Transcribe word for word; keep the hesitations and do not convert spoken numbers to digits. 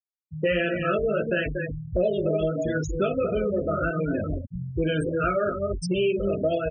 And I want to thank all the volunteers, some of whom are behind me now. It is our team of volunteers.